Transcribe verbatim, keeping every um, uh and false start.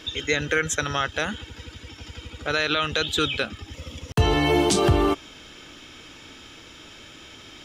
ఇది ఎంట్రన్స్ అన్నమాట కదా, ఎలా ఉంటుందో చూద్దాం.